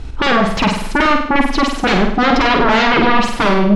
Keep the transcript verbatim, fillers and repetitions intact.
Oh, Mister Smith, Mister Smith, you don't know what you're saying.